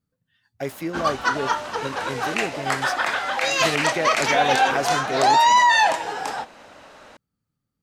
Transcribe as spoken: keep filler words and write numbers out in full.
I feel like with in, in video games, you know, you get a guy like Asmongold